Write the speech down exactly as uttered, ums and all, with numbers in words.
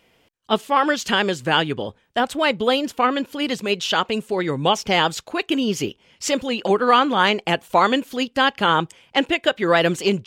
A farmer's time is valuable. That's why Blaine's Farm and Fleet has made shopping for your must-haves quick and easy. Simply order online at farm and fleet dot com and pick up your items in